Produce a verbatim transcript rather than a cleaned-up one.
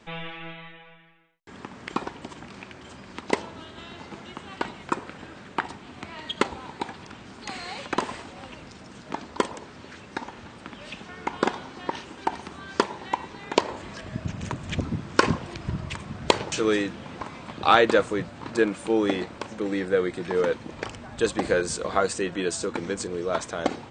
Actually, I definitely didn't fully believe that we could do it, just because Ohio State beat us so convincingly last time.